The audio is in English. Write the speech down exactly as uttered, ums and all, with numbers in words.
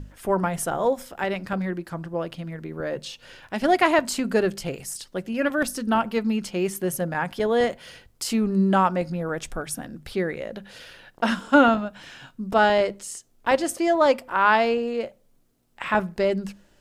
for myself. I didn't come here to be comfortable. I came here to be rich. I feel like I have too good of taste. Like the universe did not give me taste this immaculate to not make me a rich person, period. Um, but I just feel like I have been th-